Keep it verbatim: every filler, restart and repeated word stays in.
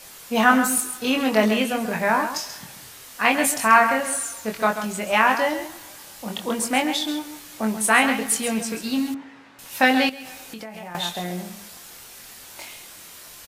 Wir haben es eben in der Lesung gehört. Eines Tages wird Gott diese Erde und uns Menschen und seine Beziehung zu ihm völlig wiederherstellen.